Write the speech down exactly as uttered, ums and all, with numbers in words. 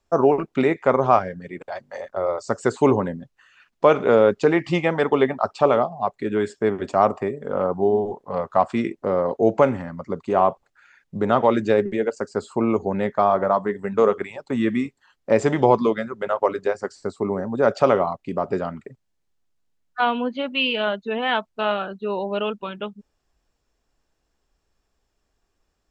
Role play कर रहा है मेरी राय में सक्सेसफुल होने में। पर चलिए ठीक है, मेरे को लेकिन अच्छा लगा आपके जो इस पे विचार थे वो काफी ओपन है, मतलब कि आप बिना कॉलेज जाए भी अगर सक्सेसफुल होने का अगर आप एक विंडो रख रही हैं, तो ये भी ऐसे भी बहुत लोग हैं जो बिना कॉलेज जाए सक्सेसफुल हुए हैं। मुझे अच्छा लगा आपकी बातें जान के। हाँ, मुझे भी अ, जो है आपका जो ओवरऑल पॉइंट ऑफ